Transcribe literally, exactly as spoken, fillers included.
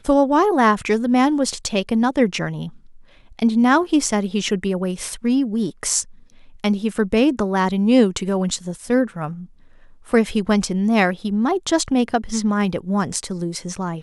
So a while after, the man was to take another journey, and now he said he should be away three weeks, and he forbade the lad anew to go into the third room, for if he went in there, he might just make up his mind at once to lose his life.